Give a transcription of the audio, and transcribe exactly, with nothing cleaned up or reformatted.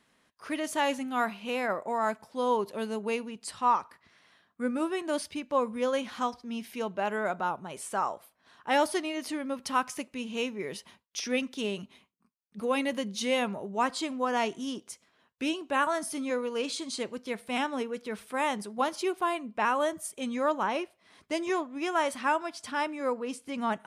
criticizing our hair or our clothes or the way we talk. Removing those people really helped me feel better about myself. I also needed to remove toxic behaviors, drinking, going to the gym, watching what I eat, being balanced in your relationship with your family, with your friends. Once you find balance in your life, then you'll realize how much time you are wasting on